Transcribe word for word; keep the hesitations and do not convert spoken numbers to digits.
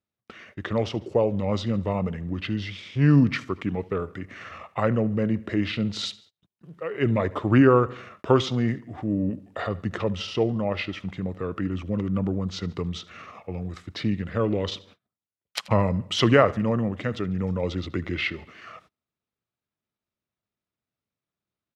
It can also quell nausea and vomiting, which is huge for chemotherapy. I know many patients in my career, personally, who have become so nauseous from chemotherapy. It is one of the number one symptoms, along with fatigue and hair loss. Um, so yeah, if you know anyone with cancer and you know nausea is a big issue,